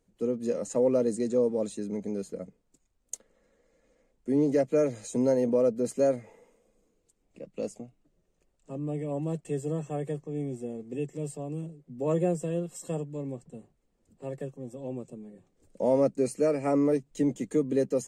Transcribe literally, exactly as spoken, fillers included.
turib savollaringizga javob olishingiz mumkin do'stlar. Bugungi gaplar shundan iborat do'stlar. Gaprasizmi? Hammaga omad, tezroq harakat qilingizlar. Biletlar soni borgan sayin qisqarib bormoqda. Harakat qilingizlar, omad hammaga. Omad do'stlar, hamma kimki ko'p bilet olsa